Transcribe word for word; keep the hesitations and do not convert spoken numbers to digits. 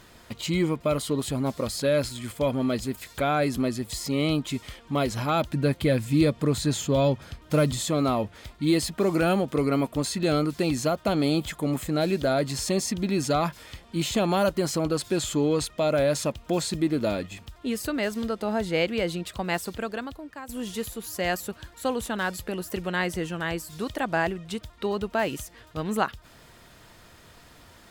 ativa para solucionar processos de forma mais eficaz, mais eficiente, mais rápida que a via processual tradicional. E esse programa, o programa Conciliando, tem exatamente como finalidade sensibilizar e chamar a atenção das pessoas para essa possibilidade. Isso mesmo, doutor Rogério, e a gente começa o programa com casos de sucesso solucionados pelos tribunais regionais do trabalho de todo o país. Vamos lá!